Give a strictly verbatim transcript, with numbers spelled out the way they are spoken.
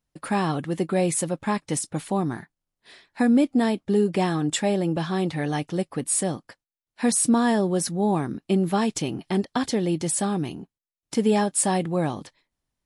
the crowd with the grace of a practiced performer, her midnight blue gown trailing behind her like liquid silk. Her smile was warm, inviting, and utterly disarming. To the outside world,